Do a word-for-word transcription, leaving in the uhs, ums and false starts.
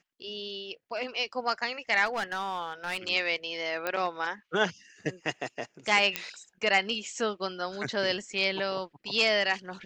Y pues eh, como acá en Nicaragua no, no hay Ujú. nieve ni de broma, en- Sí. cae granizo cuando mucho del cielo, piedras nos